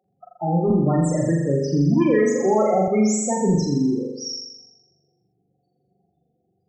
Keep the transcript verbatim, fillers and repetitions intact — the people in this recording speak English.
only once every thirteen years or every seventeen years.